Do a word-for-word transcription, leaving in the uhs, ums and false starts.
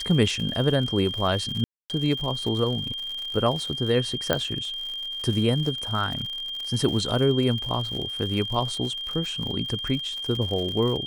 commission evidently applies not to the apostles only, but also to their successors, to the end of time, since it was utterly impossible for the apostles personally to preach to the whole world.